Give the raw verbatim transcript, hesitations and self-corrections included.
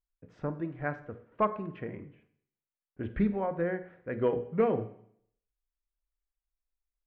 And something has to fucking change. There's people out there that go, no.